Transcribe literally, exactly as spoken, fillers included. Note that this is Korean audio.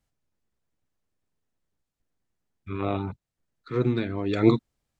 아, 그렇네요. 양극,